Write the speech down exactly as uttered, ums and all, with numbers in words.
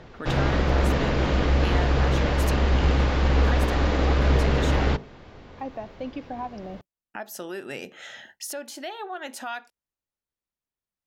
Return President and Measurements Team Lead. Kristen, welcome to the show. Hi, Beth. Thank you for having me. Absolutely. So today I want to talk